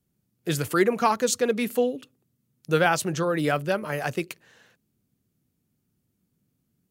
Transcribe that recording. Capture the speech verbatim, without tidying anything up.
Is the Freedom Caucus going to be fooled? The vast majority of them? I, I think